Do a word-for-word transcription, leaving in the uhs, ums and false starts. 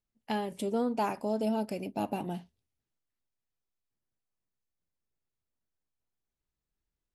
啊，主动打过电话给你爸爸吗？